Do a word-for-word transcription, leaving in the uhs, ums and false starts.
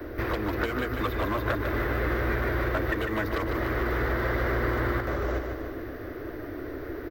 y como ustedes los conozcan, al primer maestro.